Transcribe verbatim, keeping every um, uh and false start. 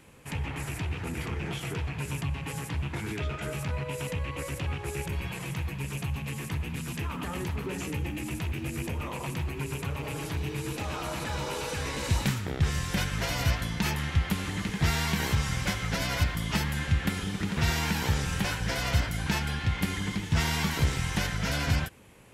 Enjoy this trip. And it is a trip. Now we're progressing.